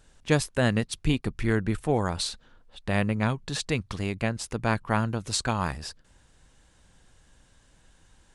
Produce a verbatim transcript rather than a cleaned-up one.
Just then its peak appeared before us, standing out distinctly against the background of the skies.